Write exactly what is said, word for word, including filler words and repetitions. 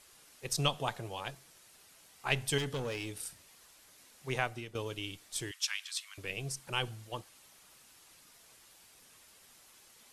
It's not black and white. I do believe we have the ability to change as human beings, and I want